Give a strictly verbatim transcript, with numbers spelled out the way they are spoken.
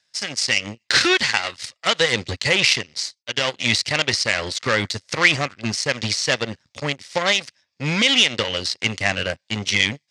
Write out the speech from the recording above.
Licensing could have other implications. Adult use cannabis sales grow to three hundred seventy-seven point five million dollars in Canada in June,